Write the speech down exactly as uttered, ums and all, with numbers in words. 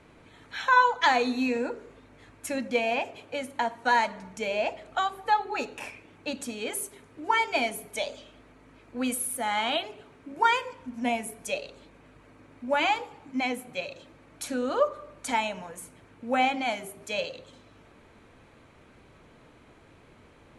How are you? Today is a third day of the week. It is Wednesday. We sign Wednesday. Wednesday. Two times. Wednesday.